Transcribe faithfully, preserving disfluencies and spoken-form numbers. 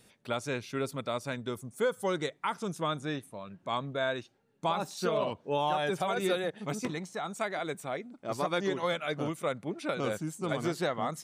Klasse, schön, dass wir da sein dürfen für Folge achtundzwanzig von Bamberg passt schon. Boah, das war die, was ist die längste Ansage aller Zeiten? Ja, das war in euren alkoholfreien Punsch, Alter. Das ist, also, das ist ja Wahnsinn.